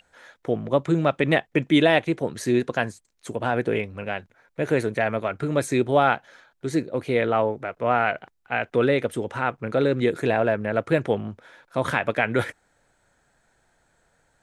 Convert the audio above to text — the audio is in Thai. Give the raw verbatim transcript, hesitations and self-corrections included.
ผมก็เพิ่งมาเป็นเนี่ยเป็นปีแรกที่ผมซื้อประกันสุขภาพให้ตัวเองเหมือนกันไม่เคยสนใจมาก่อนเพิ่งมาซื้อเพราะว่ารู้สึกโอเคเราแบบว่าอ่าตัวเลขกับสุขภาพมันก็เริ่มเยอะขึ้นแล้วอะไรแบบนี้แล้วเพื่อนผมเขาขายประกันด้วย